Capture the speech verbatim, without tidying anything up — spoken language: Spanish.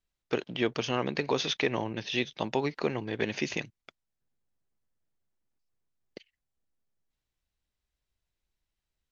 Pero yo personalmente en cosas que no necesito tampoco y que no me benefician.